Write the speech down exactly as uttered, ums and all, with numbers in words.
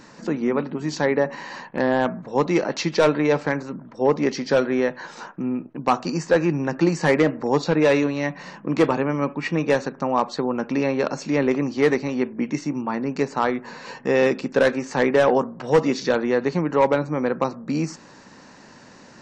तो ये वाली दूसरी साइड है, बहुत ही अच्छी चल रही है फ्रेंड्स, बहुत ही अच्छी चल रही है। बाकी इस तरह की नकली साइडें बहुत सारी आई हुई हैं, उनके बारे में मैं कुछ नहीं कह सकता हूँ आपसे वो नकली हैं या असली हैं, लेकिन ये देखें ये बीटीसी माइनिंग के साइड की तरह की साइड है और बहुत ही अच्छी चल रही है। देखें विड्रॉ बैलेंस में मेरे पास बीस